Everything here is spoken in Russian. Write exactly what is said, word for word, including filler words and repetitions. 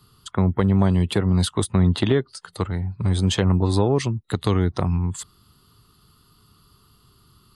пониманию термина искусственный интеллект, который ну, изначально был заложен, который там